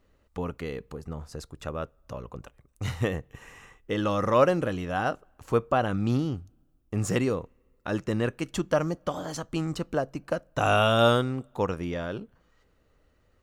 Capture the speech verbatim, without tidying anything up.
porque pues no, se escuchaba todo lo contrario. El horror en realidad fue para mí, en serio, al tener que chutarme toda esa pinche plática tan cordial.